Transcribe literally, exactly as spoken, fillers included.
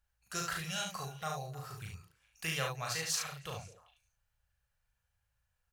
गोख्रैनो आंखौ नावआव बोखोफिन, दैयाव मासे शार्क दं।